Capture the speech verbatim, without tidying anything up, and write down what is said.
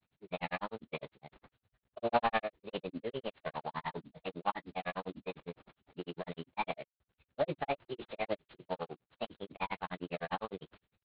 their own business, or they've been doing it for a while, but they want their own business to be running better. What advice do you share with people thinking back on your own